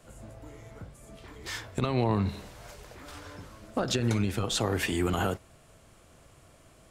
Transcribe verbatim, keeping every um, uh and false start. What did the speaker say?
You know, Warren, I genuinely felt sorry for you when I heard